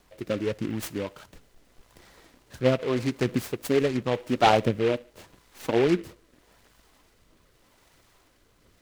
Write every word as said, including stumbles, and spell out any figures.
detaillierte auswirken. Ich werde euch heute etwas erzählen über die beiden Werte Freude